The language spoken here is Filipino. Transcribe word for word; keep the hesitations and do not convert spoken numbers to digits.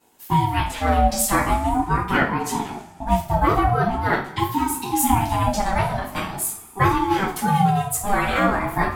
Favorite time to start a new workout routine. With the weather warming up, it feels easier to get into the rhythm of things. Whether you have twenty minutes or an hour for